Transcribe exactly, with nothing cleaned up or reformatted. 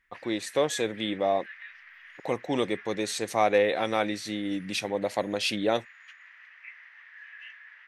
acquisto serviva qualcuno che potesse fare analisi, diciamo, da farmacia